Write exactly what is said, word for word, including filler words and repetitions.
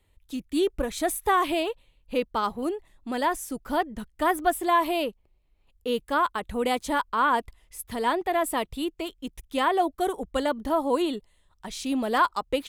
किती प्रशस्त आहे हे पाहून मला सुखद धक्काच बसला आहे. एका आठवड्याच्या आत स्थलांतरासाठी ते इतक्या लवकर उपलब्ध होईल अशी मला अपेक्षा